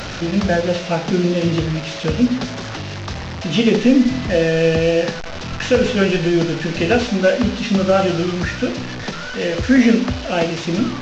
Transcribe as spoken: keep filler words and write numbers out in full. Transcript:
Bugün berbat farklı ürünleri incelemek istiyordum. Gillette'in ee, kısa bir süre önce duyurdu Türkiye'de. Aslında ilk dışında daha önce duyurmuştu. E, Fusion ailesinin